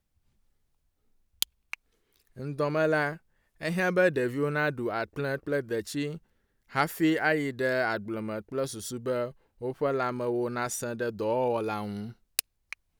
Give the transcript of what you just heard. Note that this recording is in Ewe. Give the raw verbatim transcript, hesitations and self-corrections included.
Ŋdɔ me la, ehiã be ɖeviwo naɖu akplẽ kple detsi hafi ayi ɖe agble me kple susu be woƒe lãmewo nasẽ ɖe dɔwɔwɔ la ŋu.